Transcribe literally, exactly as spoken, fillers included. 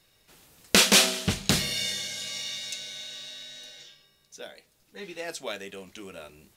Sorry. Maybe that's why they don't do it on